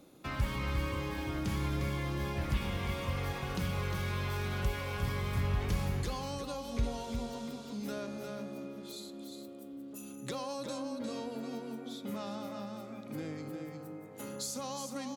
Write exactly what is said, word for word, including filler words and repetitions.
God who knows my name, sovereign